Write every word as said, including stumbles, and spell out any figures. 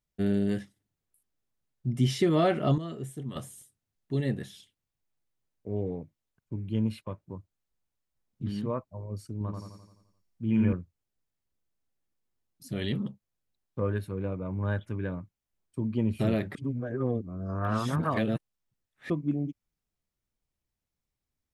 Ee, Dişi var ama ısırmaz. Bu nedir? Oo, çok geniş bak bu. Dişi Hı. var ama ısırmaz. Bilmiyorum. Söyleyeyim mi? Söyle söyle abi, ben bunu hayatta bilemem. Çok geniş çünkü. Tarak. Aa, Makara. çok bilindik.